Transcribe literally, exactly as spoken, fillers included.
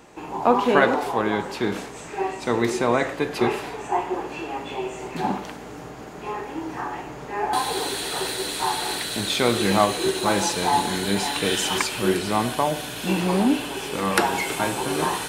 okay. prep for your tooth. So we select the tooth. It shows you how to place it. In this case, it's horizontal. Mm-hmm. So tighten it.